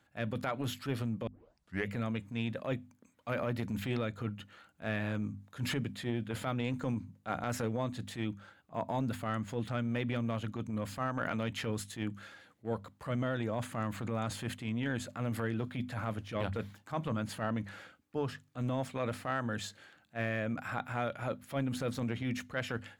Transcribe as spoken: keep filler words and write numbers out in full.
uh, but that was driven by the economic need. I, I, I didn't feel I could um, contribute to the family income uh, as I wanted to uh, on the farm full time. Maybe I'm not a good enough farmer, and I chose to work primarily off farm for the last fifteen years, and I'm very lucky to have a job yeah. that complements farming. But an awful lot of farmers um, ha, ha, find themselves under huge pressure